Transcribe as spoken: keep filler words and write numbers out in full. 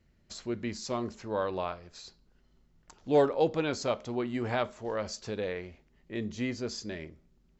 would be sung through our lives. Lord, open us up to what you have for us today. In Jesus' name,